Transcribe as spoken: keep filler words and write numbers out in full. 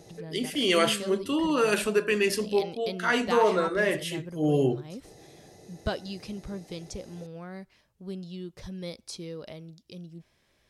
Enfim, eu acho muito. Eu acho uma dependência um pouco caidona, né? Tipo. But you can prevent it more when you commit to and and you